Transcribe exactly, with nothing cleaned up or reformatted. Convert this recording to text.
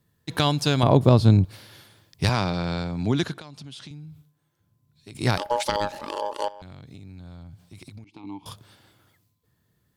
kanten, maar ook wel zijn ja, uh, moeilijke kanten misschien. Ik, ja, ik sta er uh, in. Uh, ik, ik moest daar nog